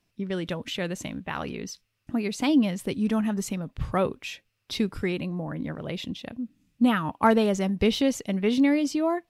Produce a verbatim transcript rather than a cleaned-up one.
you really don't share the same values. What you're saying is that you don't have the same approach to creating more in your relationship. Now, are they as ambitious and visionary as you are?